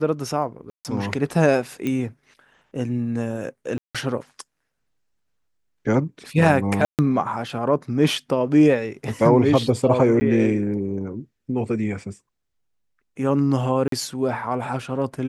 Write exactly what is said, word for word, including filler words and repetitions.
ده رد صعب، بس اه مشكلتها في ايه؟ ان الحشرات بجد فيها انا كم حشرات مش طبيعي. انت اول حد مش الصراحه يقول لي طبيعي. النقطه دي اساسا. يا نهار اسوح على الحشرات